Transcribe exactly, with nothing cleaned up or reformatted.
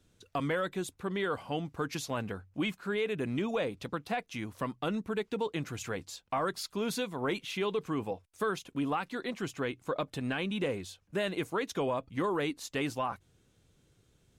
America's premier home purchase lender. We've created a new way to protect you from unpredictable interest rates. Our exclusive Rate Shield approval. First, we lock your interest rate for up to ninety days. Then, if rates go up, your rate stays locked.